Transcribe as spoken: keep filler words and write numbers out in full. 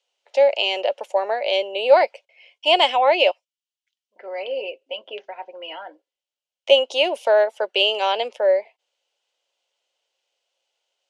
actor and a performer in New York. Hannah, how are you? Great. Thank you for having me on. Thank you for, for being on and for